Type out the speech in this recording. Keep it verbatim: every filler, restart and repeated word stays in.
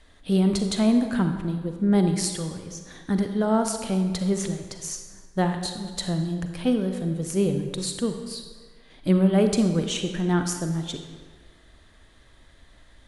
He entertained the company with many stories, and at last came to his latest, that of turning the Caliph and Vizier into stools, in relating which he pronounced the magic